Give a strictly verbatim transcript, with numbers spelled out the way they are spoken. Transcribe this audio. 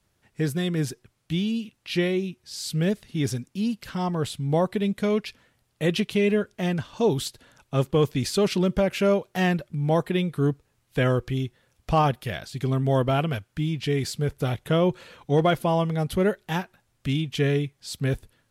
His name is B J Smith. He is an e-commerce marketing coach, educator, and host of both the Social Impact Show and Marketing Group Therapy podcast. You can learn more about him at b j smith dot co or by following him on Twitter at b j smith